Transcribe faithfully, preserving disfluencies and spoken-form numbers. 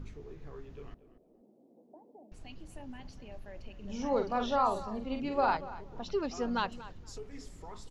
Джой, пожалуйста, не перебивай. Пошли вы все нафиг.